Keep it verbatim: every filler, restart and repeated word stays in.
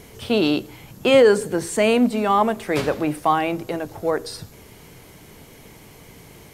key is the same geometry that we find in a quartz